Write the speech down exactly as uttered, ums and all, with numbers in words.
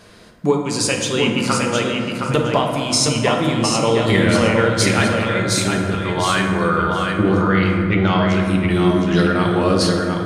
what was essentially what becoming essentially like becoming the like Buffy C W model yeah. years yeah. later. See, I think the line where Wolverine acknowledged that he knew who Juggernaut was.